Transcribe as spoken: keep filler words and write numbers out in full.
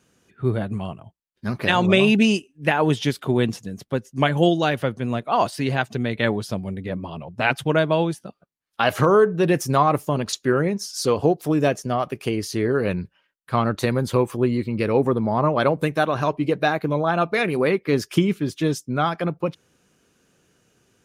who had mono. Okay. Now, well, maybe that was just coincidence, but my whole life I've been like, oh, so you have to make out with someone to get mono. That's what I've always thought. I've heard that it's not a fun experience, so hopefully that's not the case here. And Connor Timmins, hopefully you can get over the mono. I don't think that'll help you get back in the lineup anyway, because Keefe is just not going to put